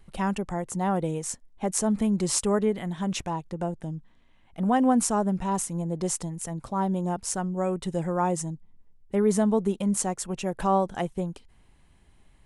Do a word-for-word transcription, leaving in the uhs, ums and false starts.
counterparts nowadays had something distorted and hunchbacked about them, and when one saw them passing in the distance and climbing up some road to the horizon, they resembled the insects which are called, I think,